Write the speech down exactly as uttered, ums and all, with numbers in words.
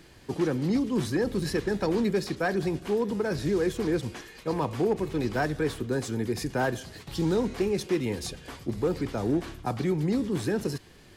Procura mil duzentos e setenta universitários em todo o Brasil, é isso mesmo. É uma boa oportunidade para estudantes universitários que não têm experiência. O Banco Itaú abriu mil duzentas